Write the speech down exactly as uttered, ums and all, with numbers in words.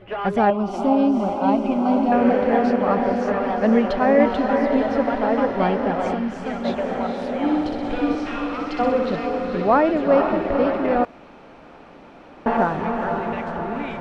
As I was saying, when I can lay down the cares of office and retire to the sweets of private life and sing such sweet, peace, intelligent, wide awake, and patriotic time.